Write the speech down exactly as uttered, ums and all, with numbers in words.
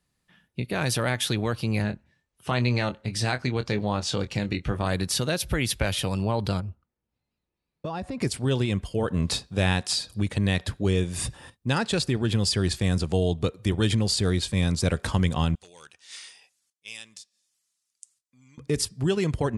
You guys are actually working at finding out exactly what they want so it can be provided. So that's pretty special and well done. Well, I think it's really important that we connect with not just the original series fans of old, but the original series fans that are coming on board. And it's really important